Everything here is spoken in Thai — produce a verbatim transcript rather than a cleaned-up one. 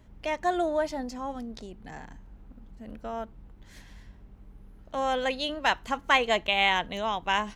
แกก็รู้ว่าฉันชอบอังกฤษนะฉันก็เออแล้วยิ่งแบบถ้าไปกับแกนึกออกปะ